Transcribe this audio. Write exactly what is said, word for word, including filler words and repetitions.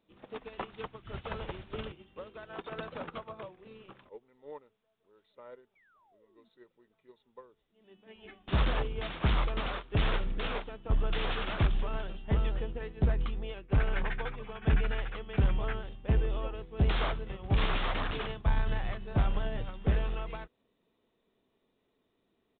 Took that easy for Coachella Elite. First got down to cover her weed. Opening morning. We're excited. We're going to go see if we can kill some birds. As you contagious, I keep me a gun. I'm focused on making that M in a month. Baby order twenty thousand and one. I'm getting by, I'm not asking how much. I'm better know about